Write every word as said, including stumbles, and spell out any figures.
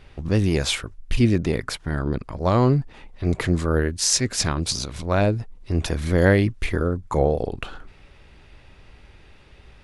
Ovidius repeated the experiment alone and converted six ounces of lead into very pure gold.